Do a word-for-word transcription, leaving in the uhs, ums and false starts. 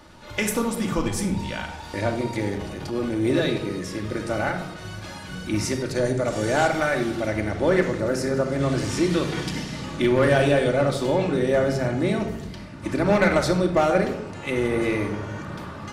Esto nos dijo de Cintia. Es alguien que estuvo en mi vida y que siempre estará. Y siempre estoy ahí para apoyarla y para que me apoye, porque a veces yo también lo necesito. Y voy ahí a llorar a su hombro y ella a veces al mío. Y tenemos una relación muy padre. Eh,